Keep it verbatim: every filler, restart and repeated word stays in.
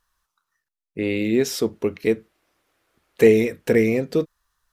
Isso, porque te- Trento